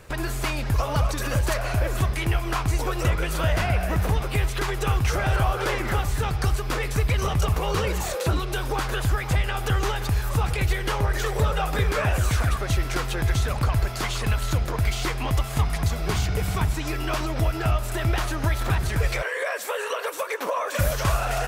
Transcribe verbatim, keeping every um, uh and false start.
in the scene, I love to this day. It's fucking obnoxious when they mislead. Hey, Republicans screaming, don't tread on me. Got suckles and pigs that can love the police. Tell them to wipe the straight hand out their lips. Fuck it, you know where you will not be missed. Trash pushing drifter, there's no competition. I'm so broke as shit, motherfucking tuition. If I see another one of them master race bastard, you're gonna get expensive like a fucking Porsche.